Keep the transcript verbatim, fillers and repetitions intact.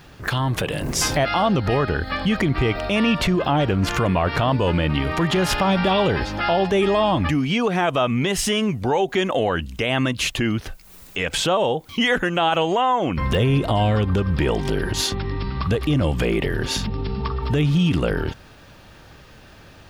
Confidence. At On the Border, you can pick any two items from our combo menu for just five dollars all day long. Do you have a missing, broken, or damaged tooth? If so, you're not alone. They are the builders, the innovators, the healers.